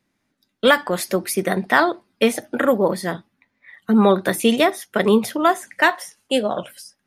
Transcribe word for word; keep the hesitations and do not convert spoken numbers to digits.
La costa occidental és rugosa, amb moltes illes, penínsules, caps i golfs.